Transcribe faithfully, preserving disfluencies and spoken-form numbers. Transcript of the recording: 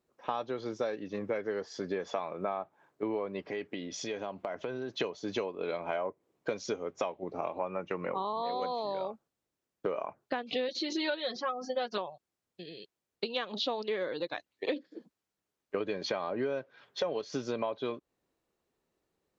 他就是在已经在这个世界上了。那如果你可以比世界上百分之九十九的人还要更适合照顾他的话，那就没有、哦、没问题了。对啊，感觉其实有点像是那种嗯领养受虐儿的感觉。有点像啊，因为像我四只猫就